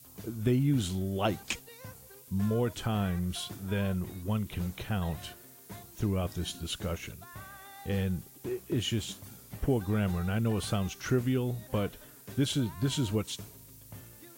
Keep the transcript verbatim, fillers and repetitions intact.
they use like more times than one can count throughout this discussion. And it's just poor grammar. And I know it sounds trivial, but this is this is what's